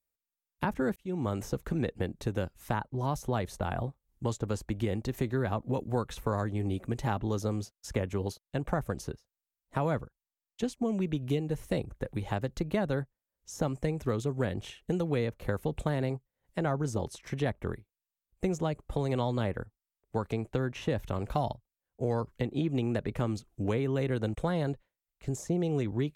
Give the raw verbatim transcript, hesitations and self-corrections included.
After a few months of commitment to the fat loss lifestyle, most of us begin to figure out what works for our unique metabolisms, schedules, and preferences. However, just when we begin to think that we have it together, something throws a wrench in the way of careful planning and our results trajectory. Things like pulling an all-nighter, working third shift on call, or an evening that becomes way later than planned can seemingly wreak